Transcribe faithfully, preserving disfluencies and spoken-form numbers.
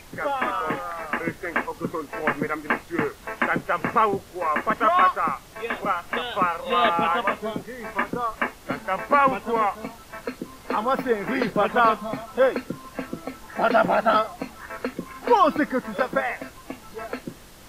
Le cinq octobre, mesdames et messieurs, ça ne pas ou quoi? Pata pata. Pata pata. Ça ne pas ou quoi? À moi c'est un riz, pata. Hey. Pata pata. Comment c'est que tu t'appelles?